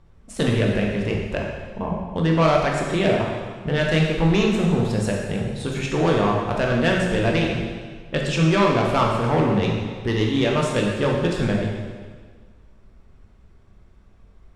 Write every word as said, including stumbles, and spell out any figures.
ser du helt enkelt inte. Ja, och det är bara att acceptera. Men när jag tänker på min funktionsnedsättning så förstår jag att även den spelar in. Eftersom jag har framförhållning blir det genast väldigt jobbigt för mig.